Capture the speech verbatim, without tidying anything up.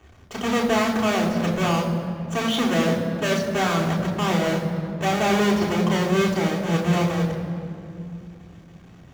To give a brown color to the broth, some sugar, first browned at the fire, then diluted in cold water and blended.